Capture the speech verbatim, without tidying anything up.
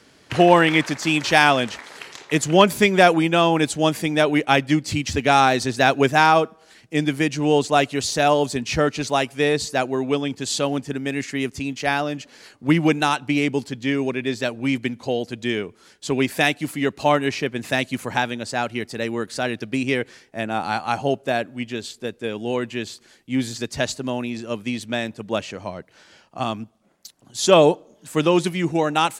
pouring into Team Challenge. It's one thing that we know, and it's one thing that we I do teach the guys, is that without individuals like yourselves and churches like this that were willing to sow into the ministry of Teen Challenge, we would not be able to do what it is that we've been called to do. So we thank you for your partnership, and thank you for having us out here today. We're excited to be here, and I, I hope that we just that the Lord just uses the testimonies of these men to bless your heart. Um, so for those of you who are not